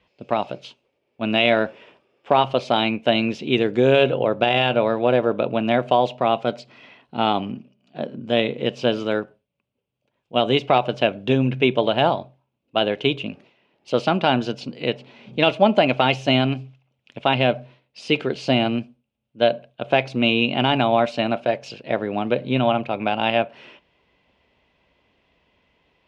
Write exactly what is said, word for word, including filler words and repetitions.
the prophets. When they are prophesying things, either good or bad or whatever, but when they're false prophets, um, they it says they're, well, these prophets have doomed people to hell by their teaching. So sometimes it's, it's you know, it's one thing if I sin, if I have secret sin that affects me, and I know our sin affects everyone, but you know what I'm talking about. I have